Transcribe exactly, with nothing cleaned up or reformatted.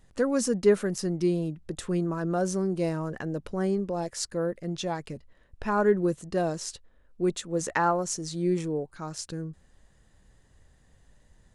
There was a difference indeed between my muslin gown and the plain black skirt and jacket, powdered with dust, which was Alice's usual costume.